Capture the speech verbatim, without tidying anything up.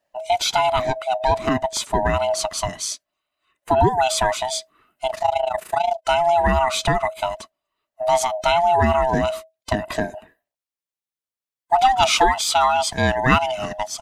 each day to help you build habits for writing success. For more resources, including your free Daily Writer Starter Kit, visit daily writer life dot com. We're doing a short series on writing habits